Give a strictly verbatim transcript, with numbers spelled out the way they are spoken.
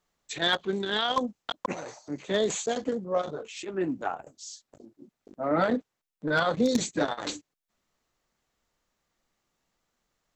Tapping now. Okay, second brother, Shimon dies. All right? Now he's dying.